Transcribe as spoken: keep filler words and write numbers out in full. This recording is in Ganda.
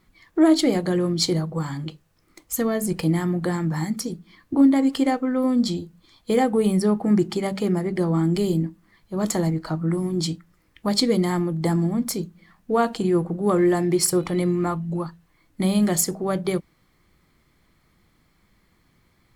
Lwaki oyagala omukira gwange? Ssewazzike n'amugamba nti gundabikira bulungi era guyinza okumbikirako emabega wange eno ewatalabika bulungi. Wakibe n'amuddamu nti waakiri okuguwalula mu bisooto ne mu maggwa naye nga sikuwadde